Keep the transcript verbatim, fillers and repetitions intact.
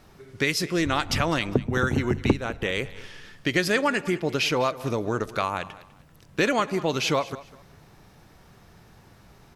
basically not telling where he would be that day, because they wanted people to show up for the Word of God. They didn't want people to show up for